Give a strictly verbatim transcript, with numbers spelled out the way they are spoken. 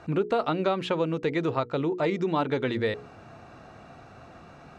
ಮೃತ ಅಂಗಾಂಶವನ್ನು ತೆಗೆದುಹಾಕಲು ಐದು ಮಾರ್ಗಗಳಿವೆ.